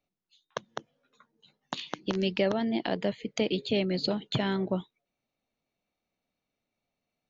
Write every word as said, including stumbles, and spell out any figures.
imigabane adafite icyemezo cyangwa